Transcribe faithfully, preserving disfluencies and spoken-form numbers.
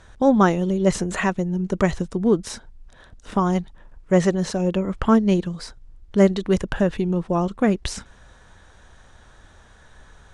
All my early lessons have in them the breath of the woods, the fine, resinous odour of pine needles, blended with the perfume of wild grapes.